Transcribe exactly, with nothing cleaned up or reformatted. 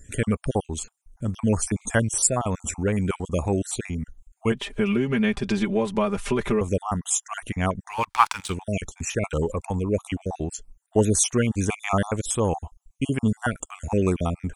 became a pause, and the most intense silence reigned over the whole scene, which, illuminated as it was by the flicker of the lamp striking out broad patterns of light and shadow upon the rocky walls, was as strange as any I ever saw, even in that unholy land.